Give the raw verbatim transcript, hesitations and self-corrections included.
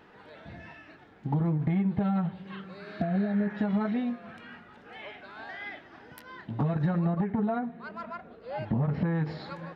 group D का पहला match चल रही गर्जन नदी टोला वर्सेस